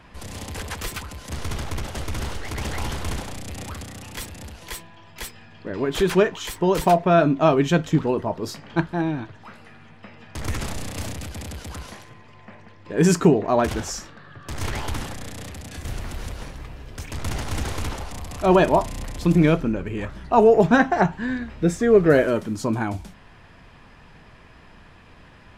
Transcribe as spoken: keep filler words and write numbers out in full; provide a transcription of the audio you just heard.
Wait, which is which? Bullet popper? And, oh, we just had two bullet poppers. Yeah, this is cool. I like this. Oh, wait, what? Something opened over here. Oh, well, the sewer grate opened somehow.